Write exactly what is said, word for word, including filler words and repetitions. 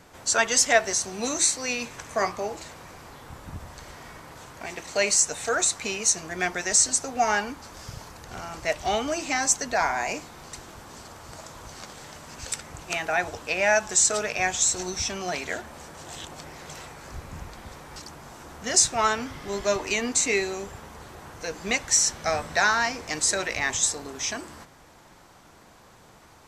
So I just have this loosely crumpled. I'm going to place the first piece, and remember this is the one um, that only has the dye. And I will add the soda ash solution later. This one will go into the mix of dye and soda ash solution.